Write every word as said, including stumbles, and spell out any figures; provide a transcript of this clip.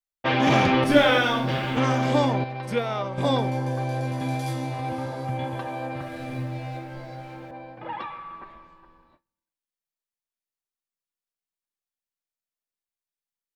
Down, home, down, home.